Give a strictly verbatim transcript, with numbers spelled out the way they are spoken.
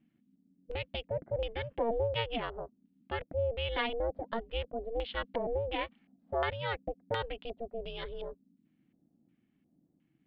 मैं टिकट खरीदन पहुंगे गया हो पर फिर भी लाइनों च अगे पुजने शा पहले गए सारियां टिकटां बिकी चुकी दियां हियां।